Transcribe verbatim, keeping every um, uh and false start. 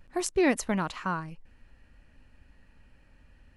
Her spirits were not high.